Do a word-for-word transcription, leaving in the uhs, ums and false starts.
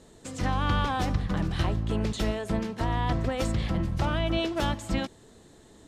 Time, I'm hiking trails and pathways and finding rocks to